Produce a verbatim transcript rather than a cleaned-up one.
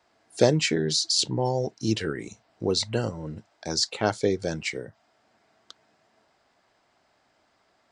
Venture's small eatery was known as Cafe Venture.